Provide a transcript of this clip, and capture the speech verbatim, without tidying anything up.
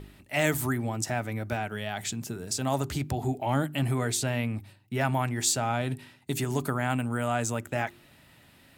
everyone's having a bad reaction to this. And all the people who aren't and who are saying, yeah, I'm on your side, if you look around and realize like that